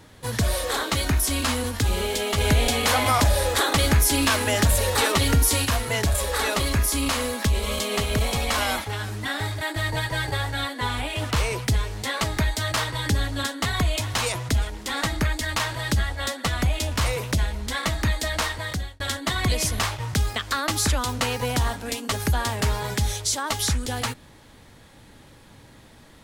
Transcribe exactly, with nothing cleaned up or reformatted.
I'm into you. Yeah. Come on. I'm into you. I'm into you. I'm into you. I'm into you. I'm into you. Yeah. Na na na na na na na na. Hey. Na na na na na na na na. Yeah. Na na na na na na na. Hey. Na na na na na na na. Listen. Now I'm strong, baby. I bring the fire on. Sharpshooter, you.